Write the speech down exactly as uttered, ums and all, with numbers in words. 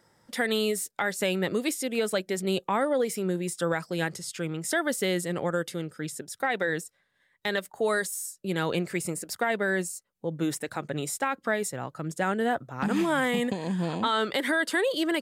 Attorneys are saying that movie studios like Disney are releasing movies directly onto streaming services in order to increase subscribers. And of course, you know, increasing subscribers will boost the company's stock price. It all comes down to that bottom line. mm-hmm. um, and her attorney even